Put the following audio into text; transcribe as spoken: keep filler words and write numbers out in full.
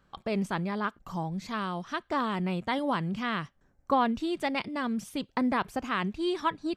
เป็นสัญลักษณ์ของชาวฮักกาในไต้หวันค่ะก่อนที่จะแนะนำสิบอันดับสถานที่ฮอตฮิต